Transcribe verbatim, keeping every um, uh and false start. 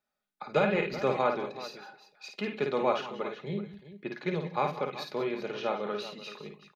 А далі здогадуйтеся, скільки до важку брехні підкинув автор історії держави російської.